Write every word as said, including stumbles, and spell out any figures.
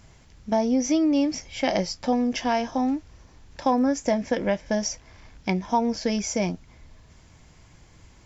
by using names such as Tung Chye Hong, Thomas Stamford Raffles and Hon Sui Sen.